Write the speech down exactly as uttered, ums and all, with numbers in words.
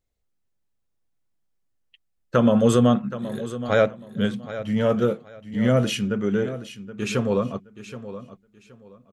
Tamam o zaman e, hayat e, dünyada dünya dışında böyle yaşam olan